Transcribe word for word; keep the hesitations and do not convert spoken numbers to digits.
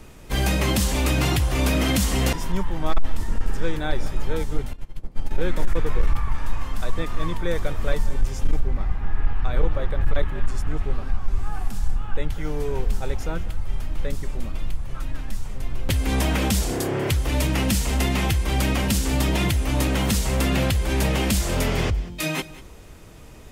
This new Puma, it's very nice, it's very good, very comfortable. I think any player can fly it with this new Puma. I hope I can fly it with this new Puma. Thank you, Alexandre. Thank you, Puma.